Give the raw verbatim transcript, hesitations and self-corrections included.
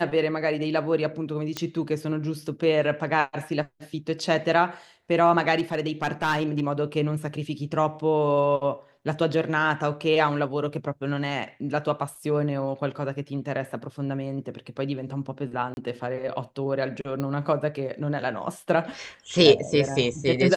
avere magari dei lavori, appunto, come dici tu, che sono giusto per pagarsi l'affitto, eccetera, però magari fare dei part-time di modo che non sacrifichi troppo la tua giornata o che ha un lavoro che proprio non è la tua passione o qualcosa che ti interessa profondamente, perché poi diventa un po' pesante fare otto ore al giorno una cosa che non è la nostra. Sì, eh, sì, sì, sì,